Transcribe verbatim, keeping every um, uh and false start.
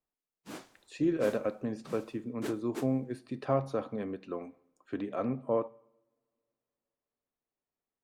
Ziel einer administrativen Untersuchung ist die Tatsachenermittlung für die Anordnung